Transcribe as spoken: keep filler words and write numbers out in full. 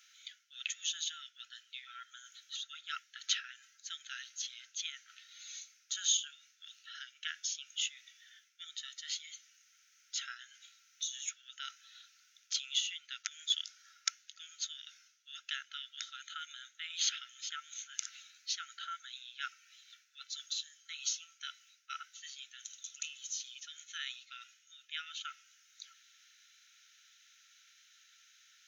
我注视着我的女儿们所养的蝉正在结茧，这使我很感兴趣，望着这些蝉执着的警讯的工作工作我感到我和他们非常相似，像他们一样，我总是内心的把自己的努力集中在一个目标上。